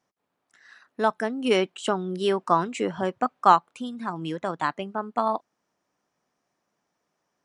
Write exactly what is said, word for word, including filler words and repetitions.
落緊雨仲要趕住去北角天后廟道打乒乓波